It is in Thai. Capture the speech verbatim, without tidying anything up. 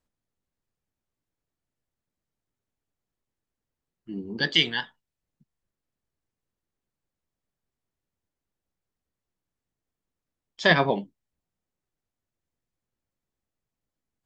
อืมก็จริงนะใช่ครับผม